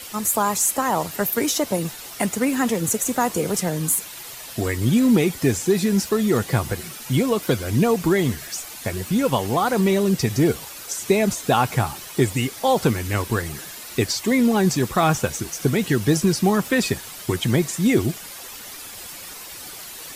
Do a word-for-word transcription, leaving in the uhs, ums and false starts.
com slash style for free shipping and three sixty-five day returns. When you make decisions for your company, you look for the no-brainers. And if you have a lot of mailing to do, Stamps dot com is the ultimate no-brainer. It streamlines your processes to make your business more efficient, which makes you